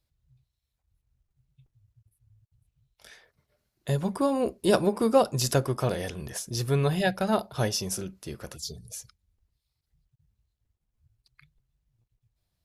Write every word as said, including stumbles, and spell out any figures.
え、僕はもう、いや、僕が自宅からやるんです。自分の部屋から配信するっていう形なんですよ。